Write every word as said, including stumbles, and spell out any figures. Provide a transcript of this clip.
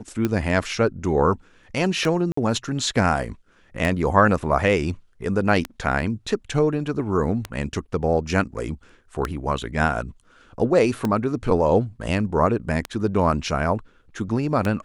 through the half-shut door and shone in the western sky, and Yoharneth Lahai, in the night time, tiptoed into the room and took the ball gently, for he was a god, away from under the pillow, and brought it back to the dawn child to gleam on an